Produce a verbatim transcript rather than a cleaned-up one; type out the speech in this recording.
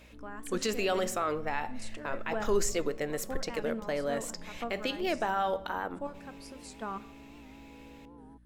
Glasses which is the only song that um, I posted within this particular playlist. And thinking about um, four cups of stock.